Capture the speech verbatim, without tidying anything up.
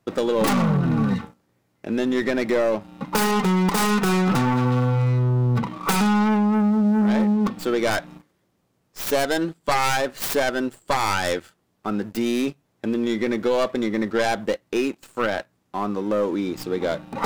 with a little, and then you're gonna go, right? So we got seven, five, seven, five on the D, and then you're gonna go up and you're gonna grab the eighth fret on the low E. So we got